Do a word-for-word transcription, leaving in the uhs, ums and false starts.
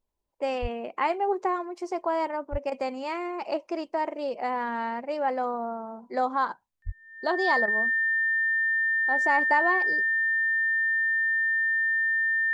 Este, a mí me gustaba mucho ese cuaderno porque tenía escrito arri- arriba los, los, ah, los diálogos. O sea, estaba